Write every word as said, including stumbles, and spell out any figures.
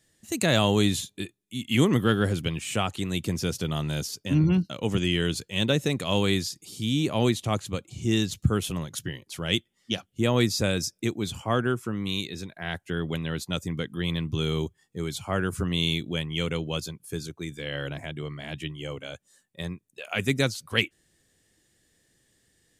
I think I always, Ewan McGregor has been shockingly consistent on this and mm-hmm. uh, over the years. And I think always, he always talks about his personal experience, right? Yeah. He always says, it was harder for me as an actor when there was nothing but green and blue. It was harder for me when Yoda wasn't physically there and I had to imagine Yoda. And I think that's great.